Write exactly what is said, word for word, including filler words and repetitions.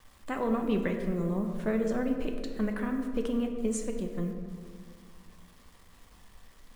That will not be breaking the law, for it is already picked, and the crime of picking it is forgiven.